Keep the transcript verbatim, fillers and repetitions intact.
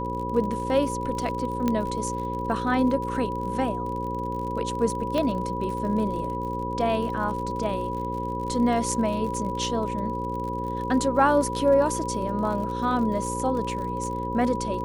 with the face protected from notice behind a crepe veil, which was beginning to be familiar, day after day, to nursemaids and children, and to rouse curiosity among harmless solitaries meditating